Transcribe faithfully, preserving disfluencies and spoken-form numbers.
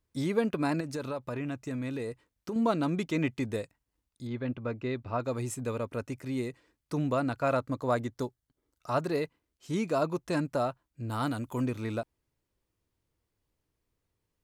Event ಮ್ಯಾನೇಜರ್ರ ಪರಿಣತಿಯ ಮೇಲೆ ತುಂಬಾ ನಂಬಿಕೆನಿಟ್ಟಿದ್ದೆ, ಈವೆಂಟ್ ಬಗ್ಗೆ ಭಾಗವಹಿಸಿದವ್ರ ಪ್ರತಿಕ್ರಿಯೆ ತುಂಬಾ ನಕಾರಾತ್ಮಕವಾಗಿತ್ತು, ಆದ್ರೆ ಹೀಗಾಗುತ್ತೆ ಅಂತ ನಾನ್ ಅನ್ಕೊಂಡಿರ್ಲಿಲ್ಲ.